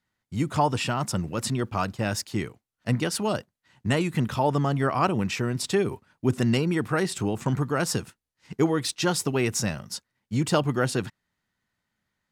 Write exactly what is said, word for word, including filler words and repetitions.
You call the shots on what's in your podcast queue. And guess what? Now you can call them on your auto insurance too with the Name Your Price tool from Progressive. It works just the way it sounds. You tell Progressive.